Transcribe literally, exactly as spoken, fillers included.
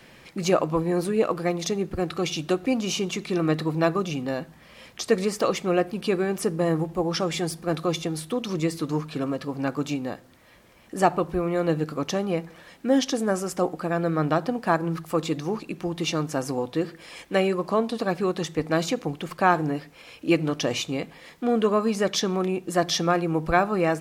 gdzie obowiązuje ograniczenie prędkości do pięćdziesiąt kilometrów na godzinę. czterdziestoośmioletni kierujący B M W poruszał się z prędkością sto dwadzieścia dwa kilometry na godzinę. Za popełnione wykroczenie mężczyzna został ukarany mandatem karnym w kwocie dwa i pół tysiąca złotych. Na jego konto trafiło też piętnaście punktów karnych. Jednocześnie mundurowi zatrzymali, zatrzymali mu prawo jazdy